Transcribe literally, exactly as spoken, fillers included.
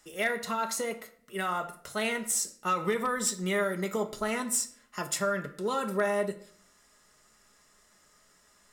air toxic. You know, plants, uh, rivers near nickel plants have turned blood red.